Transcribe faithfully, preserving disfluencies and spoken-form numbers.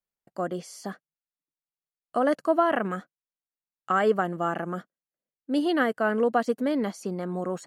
Kodissa. Oletko varma? Aivan varma. Mihin aikaan lupasit mennä sinne, Murus?